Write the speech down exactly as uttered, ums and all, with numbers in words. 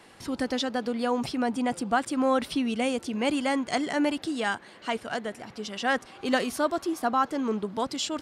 تتجدد اليوم في مدينة بالتيمور في ولاية ماريلاند الأمريكية، حيث أدت الاحتجاجات إلى إصابة سبعة من ضباط الشرطة